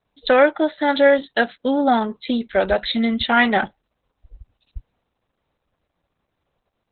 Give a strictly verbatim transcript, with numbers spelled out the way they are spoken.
Historical centers of oolong tea production in China.